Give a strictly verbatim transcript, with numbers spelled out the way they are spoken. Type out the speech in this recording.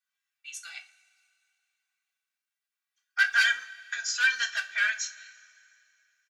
Please go ahead. I'm concerned that the parents